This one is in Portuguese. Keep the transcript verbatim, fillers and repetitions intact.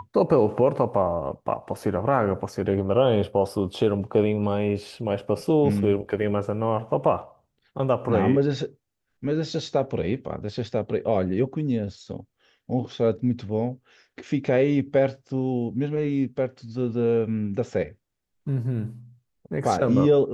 Estou pelo Porto, opá, pá, posso ir a Braga, posso ir a Guimarães, posso descer um bocadinho mais, mais para sul, subir um Hum. bocadinho mais a norte, opá, andar por Não, aí. mas essa, mas deixa estar por aí, pá, deixa estar por aí. Olha, eu conheço um restaurante muito bom que fica aí perto, mesmo aí perto de- de- da Sé. Uhum. Como é que se Pá, e chama? ele,